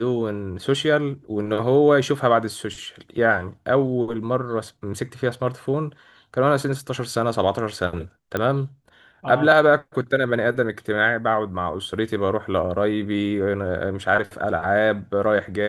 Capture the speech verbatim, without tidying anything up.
بدون سوشيال، وان هو يشوفها بعد السوشيال. يعني اول مره س- مسكت فيها سمارت فون كان وانا سني ستاشر سنه سبعتاشر سنه، تمام. اه. قبلها بقى كنت انا بني ادم اجتماعي، بقعد مع اسرتي، بروح لقرايبي، أنا مش عارف، العاب رايح